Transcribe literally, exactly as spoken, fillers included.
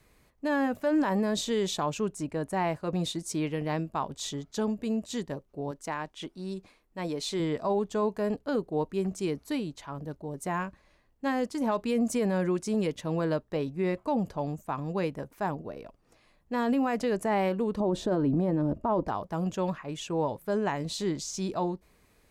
那芬兰呢是少数几个在和平时期仍然保持征兵制的国家之一，那也是欧洲跟俄国边界最长的国家。那这条边界呢，如今也成为了北约共同防卫的范围哦。那另外，这个在路透社里面呢报道当中还说、哦，芬兰是西欧